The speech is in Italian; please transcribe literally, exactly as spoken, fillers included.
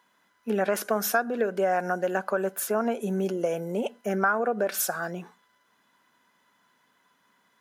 Il responsabile odierno della collezione I Millenni è Mauro Bersani.